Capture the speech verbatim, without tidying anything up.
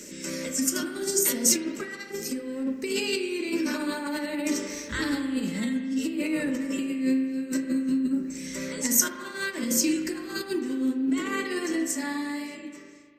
It's close as your breath, your beating heart. I am here with you. As far as you go, no matter the time.